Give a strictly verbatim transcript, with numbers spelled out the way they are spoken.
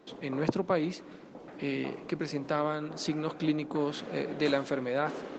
en nuestro país eh, que presentaban signos clínicos eh, de la enfermedad.